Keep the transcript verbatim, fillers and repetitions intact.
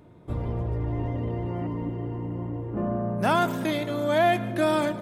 Nothing to wake God.